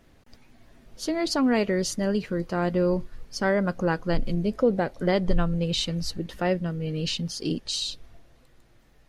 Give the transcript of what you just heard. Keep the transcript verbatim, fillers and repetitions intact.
Singer-songwriters Nelly Furtado, Sarah McLachlan, and Nickelback led the nominations with five nominations each.